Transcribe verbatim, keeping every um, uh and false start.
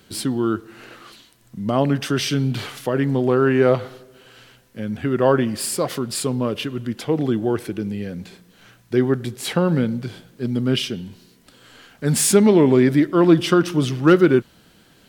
who were malnutritioned, fighting malaria, and who had already suffered so much, it would be totally worth it in the end. They were determined in the mission. And similarly, the early church was riveted.